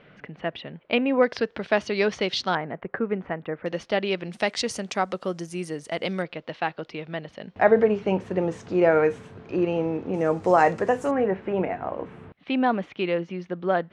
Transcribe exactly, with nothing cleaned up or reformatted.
conception. Amy works with Professor Josef Schlein at the Kuven Center for the Study of Infectious and Tropical Diseases at Immerich at the Faculty of Medicine. Everybody thinks that a mosquito is eating, you know, blood, but that's only the females. Female mosquitoes use the blood